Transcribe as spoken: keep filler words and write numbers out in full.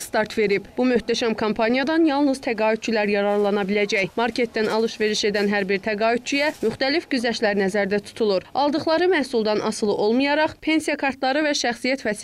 start verib. Bu möhtəşəm kampaniyadan yalnız təqaüdçülər yararlana biləcək. Marketdən alış-veriş edən hər bir təqaüdçüyə müxtəlif güzəştlər nəzərdə tutulur. Aldıqları məhsuldan asılı olmayaraq pensiya kartları və şəxsiyyət vəsiqələri